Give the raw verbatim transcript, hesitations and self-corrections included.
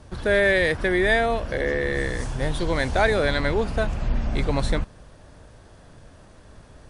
Este, este video, eh, dejen su comentario, denle me gusta y como siempre